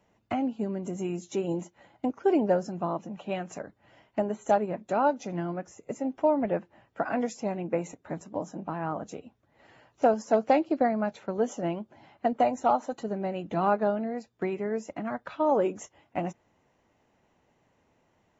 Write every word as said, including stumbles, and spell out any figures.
and human disease genes, including those involved in cancer. And the study of dog genomics is informative for understanding basic principles in biology. So, so thank you very much for listening, and thanks also to the many dog owners, breeders, and our colleagues and